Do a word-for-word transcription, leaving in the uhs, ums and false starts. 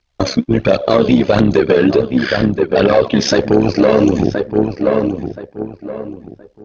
soutenu par Henri Van de Velde, alors qu'il s'impose l'art nouveau.